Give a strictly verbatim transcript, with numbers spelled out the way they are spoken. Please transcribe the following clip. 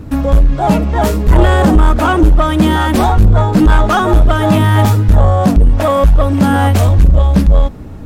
Ana ma acompanhar, ma acompanhar, um pouco mais.